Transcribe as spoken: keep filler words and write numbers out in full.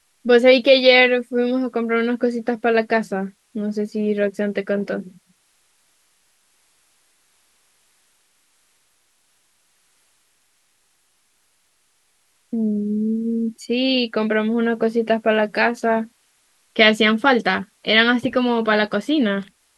Vos sabés que ayer fuimos a comprar unas cositas para la casa. No sé si Roxanne te contó. Mm, sí, compramos unas cositas para la casa que hacían falta. Eran así como para la cocina.